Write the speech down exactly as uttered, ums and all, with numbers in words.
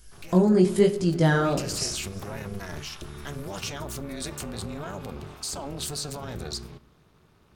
Only fifty dollars. From Graham Nash. And watch out for music from his new album, Songs for Survivors.